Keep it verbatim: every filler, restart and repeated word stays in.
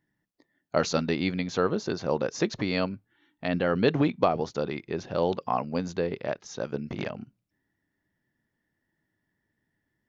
Our Sunday evening service is held at six p m and our midweek Bible study is held on Wednesday at seven p m